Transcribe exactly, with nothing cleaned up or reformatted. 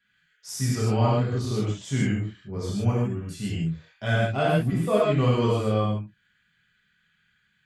Season one, episode two was morning routine, and and we thought, you know, it was um